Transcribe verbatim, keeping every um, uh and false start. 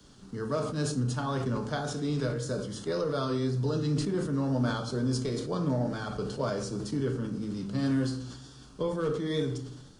Your roughness, metallic, and opacity, that are set through scalar values, blending two different normal maps, or in this case one normal map but twice with two different U V panners over a period of